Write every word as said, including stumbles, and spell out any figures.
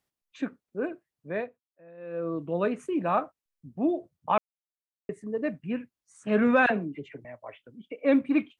çıktı ve e, dolayısıyla bu de bir serüven geçirmeye başladı. İşte empirik